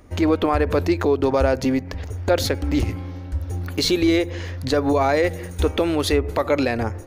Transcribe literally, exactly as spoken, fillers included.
कि वो तुम्हारे पति को दोबारा जीवित कर सकती है। इसीलिए जब वो आए तो तुम उसे पकड़ लेना।